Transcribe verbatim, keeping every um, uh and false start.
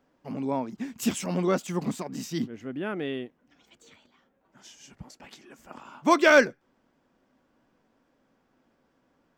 Prends mon doigt, Henri. Tire sur mon doigt si tu veux qu'on sorte d'ici. Je veux bien, mais... Il va tirer, là. Je, je pense pas qu'il le fera. Vos gueules!